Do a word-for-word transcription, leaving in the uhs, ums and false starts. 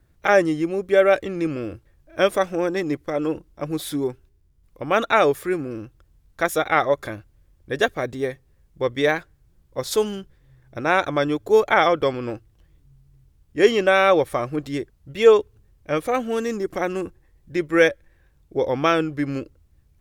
a nyiyimu biara nni mu ɛmfa ho ne nipa no ahosuo, ɔman a ofiri mu, kasa a ɔka, n'agyapadeɛ, bɔbea, ɔsom anaa amanyɔkuo a ɔdɔm no. Yɛn nyinaa wɔfa ahodie. Bio, ɛmfa ho ne nipa no dibrɛ wɔ ɔman bi mu